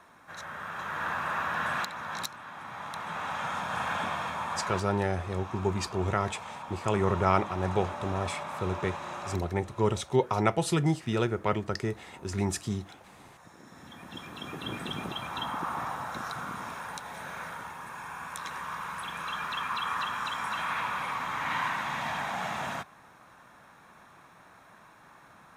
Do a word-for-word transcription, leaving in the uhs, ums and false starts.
Vzkazaně jeho klubový spoluhráč Michal Jordán a nebo Tomáš Filipy z Magnitogorsku. A na poslední chvíli vypadl taky zlínský